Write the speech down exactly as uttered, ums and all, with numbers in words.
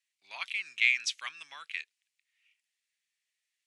Lock in gains from the market.